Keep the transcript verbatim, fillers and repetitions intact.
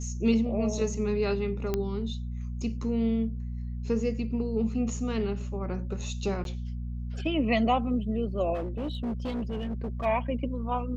mesmo que não seja assim uma viagem para longe, tipo um, fazer tipo um fim de semana fora para festejar. Sim, vendávamos-lhe os olhos, metíamos-a dentro do carro e tipo levávamos